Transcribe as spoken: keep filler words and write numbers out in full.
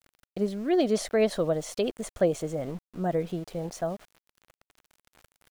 "It is really disgraceful what a state this place is in," muttered he to himself.